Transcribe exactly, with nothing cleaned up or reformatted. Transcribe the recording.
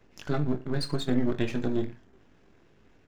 Klang Road, West Coast Ferry Road and Shenton Lane.